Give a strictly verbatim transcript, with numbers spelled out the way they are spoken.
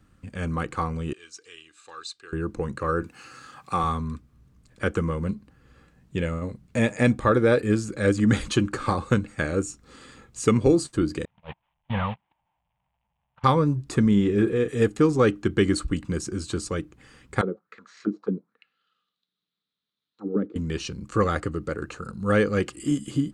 and Mike Conley is a far superior point guard um, at the moment. You know, and, and part of that is, as you mentioned, Colin has some holes to his game. Like, you know, Colin, to me, it, it feels like the biggest weakness is just like kind of consistent recognition, for lack of a better term, right? Like he, he